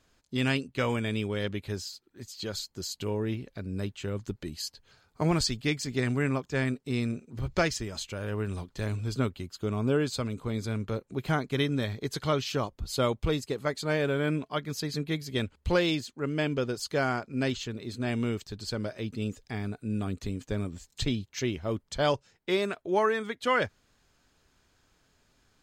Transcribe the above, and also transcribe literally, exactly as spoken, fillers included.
You ain't going anywhere because it's just the story and nature of the beast. I want to see gigs again. We're in lockdown in basically Australia. We're in lockdown. There's no gigs going on. There is some in Queensland, but we can't get in there. It's a closed shop. So please get vaccinated and then I can see some gigs again. Please remember that Ska Nation is now moved to December eighteenth and nineteenth down at the Tea Tree Hotel in Warrior, Victoria.